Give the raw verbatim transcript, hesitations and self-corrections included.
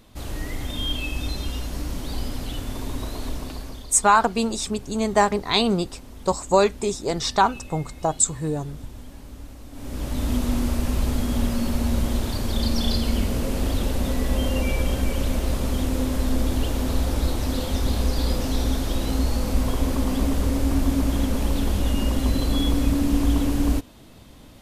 Zwar bin ich mit Ihnen darin einig, doch wollte ich Ihren Standpunkt dazu hören.